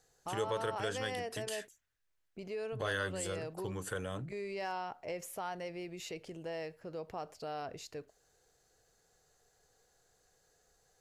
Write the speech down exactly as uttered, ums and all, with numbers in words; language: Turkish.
Kleopatra Aa, plajına evet gittik. evet. Biliyorum ben Baya güzel. orayı. Kumu Bu falan. güya efsanevi bir şekilde Kleopatra işte